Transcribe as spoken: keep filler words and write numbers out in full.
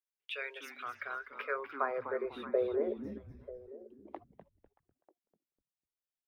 Jonas Parker killed by a British bayonet.